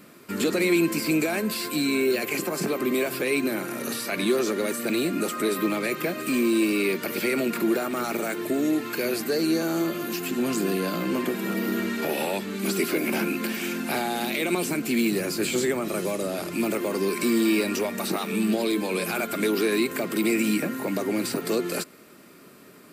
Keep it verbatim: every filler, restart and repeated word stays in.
Jo tenia vint-i-cinc anys i aquesta va ser la primera feina seriosa que vaig tenir després d'una beca, i perquè fèiem un programa a RAC u que es deia... Hosti, com es deia? Me'n recordo. Oh, m'estic fent gran. Uh, érem els Antivilles, això sí que me'n recorda, me'n recordo, i ens ho vam passar molt i molt bé. Ara també us he de dir que el primer dia, quan va començar tot...